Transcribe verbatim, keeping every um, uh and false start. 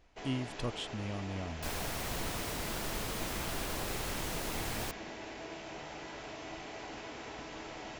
Eve touched me on the arm.